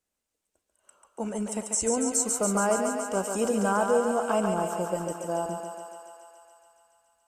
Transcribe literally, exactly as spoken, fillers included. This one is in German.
Um Infektionen zu vermeiden, darf jede Nadel nur einmal verwendet werden.